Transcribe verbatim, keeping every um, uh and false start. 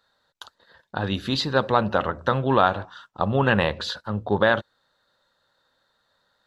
Edifici de planta rectangular amb un annex amb coberta.